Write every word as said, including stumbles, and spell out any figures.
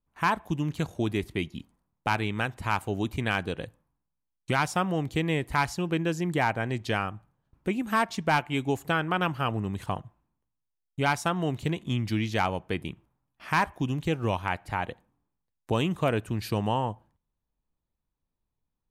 هر کدوم که خودت بگی، برای من تفاوتی نداره. یا اصلا ممکنه تصمیم رو بندازیم گردن جمع، بگیم هرچی بقیه گفتن منم همونو میخوام. یا اصلا ممکنه اینجوری جواب بدیم، هر کدوم که راحت تره. با این کارتون شما